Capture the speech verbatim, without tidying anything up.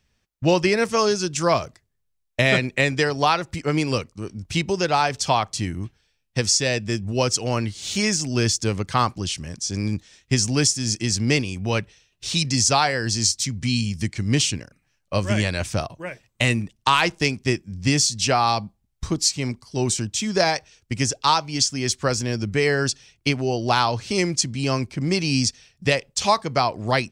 Well, the N F L is a drug. And and there are a lot of people. I mean, look, people that I've talked to have said that what's on his list of accomplishments, and his list is is many, what he desires is to be the commissioner of right. the N F L. Right. And I think that this job puts him closer to that, because obviously as president of the Bears, it will allow him to be on committees that talk about right